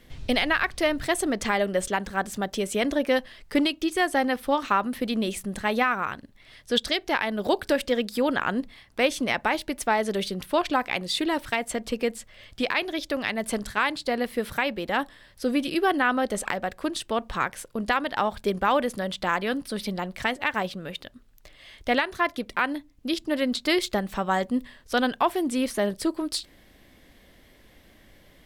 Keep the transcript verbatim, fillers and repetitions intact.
In einer aktuellen Pressemitteilung des Landrates Matthias Jendricke kündigt dieser seine Vorhaben für die nächsten drei Jahre an. So strebt er einen Ruck durch die Region an, welchen er beispielsweise durch den Vorschlag eines Schülerfreizeittickets, die Einrichtung einer zentralen Stelle für Freibäder sowie die Übernahme des Albert-Kunst-Sportparks und damit auch den Bau des neuen Stadions durch den Landkreis erreichen möchte. Der Landrat gibt an, nicht nur den Stillstand verwalten, sondern offensiv seine Zukunft